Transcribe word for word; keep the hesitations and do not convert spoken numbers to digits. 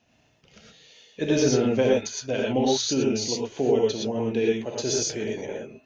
It is an event that most students look forward to one day participating in.